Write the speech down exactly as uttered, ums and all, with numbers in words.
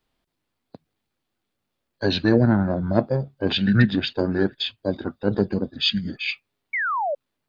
Es veuen en el mapa els límits establerts pel Tractat de Tordesillas.